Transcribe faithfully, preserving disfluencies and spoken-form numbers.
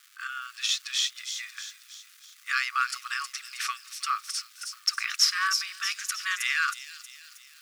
Uh, dus dus je, je, ja, je maakt op een heel diep niveau contact. Het komt ook echt samen, je brengt het ook naar de... Ja.